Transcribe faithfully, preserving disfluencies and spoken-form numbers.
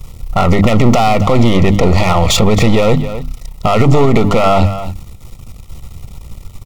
À, Việt Nam chúng ta có gì để tự hào so với thế giới? À, rất vui được uh,